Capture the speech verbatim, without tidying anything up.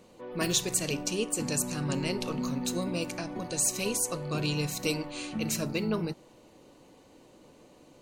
Meine Spezialität sind das Permanent- und Kontur-Make-up und das Face- und Bodylifting in Verbindung mit